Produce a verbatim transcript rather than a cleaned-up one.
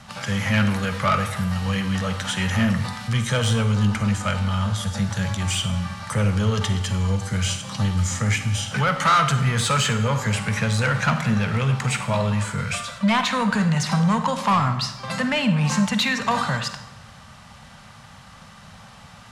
They handle their product in the way we like to see it handled. Because they're within twenty-five miles, I think that gives some credibility to Oakhurst's claim of freshness. We're proud to be associated with Oakhurst because they're a company that really puts quality first. Natural goodness from local farms, the main reason to choose Oakhurst.